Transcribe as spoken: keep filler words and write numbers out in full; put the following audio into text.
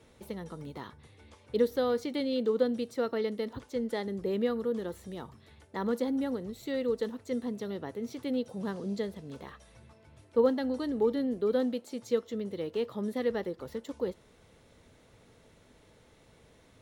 발생한 겁니다. 이로써 시드니 노던 비치와 관련된 확진자는 네 명으로 늘었으며 나머지 한 명은 수요일 오전 확진 판정을 받은 시드니 공항 운전사입니다. 보건당국은 모든 노던 비치 지역 주민들에게 검사를 받을 것을 촉구했습니다.